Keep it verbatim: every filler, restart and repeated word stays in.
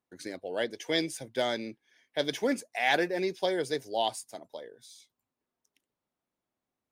for example, right? The Twins have done, have the Twins added any players? They've lost a ton of players.